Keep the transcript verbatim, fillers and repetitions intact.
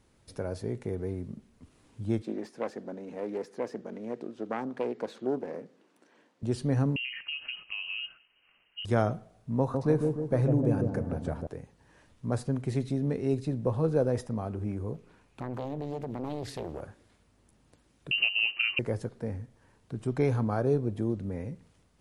इस तरह से कि भाई ये चीज़ इस तरह से बनी है या इस तरह से बनी है, तो ज़ुबान का एक असलूब है जिसमें हम या मुख्तलिफ पहलू बयान करना चाहते हैं। मसलन किसी चीज़ में एक चीज़ बहुत ज़्यादा इस्तेमाल हुई हो तो हम कहेंगे ये तो बना ही इससे हुआ है, तो कह सकते हैं। तो चूँकि हमारे वजूद में